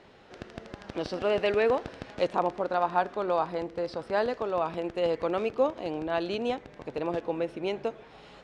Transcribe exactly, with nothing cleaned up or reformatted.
Nosotros, desde luego, estamos por trabajar con los agentes sociales, con los agentes económicos, en una línea, porque tenemos el convencimiento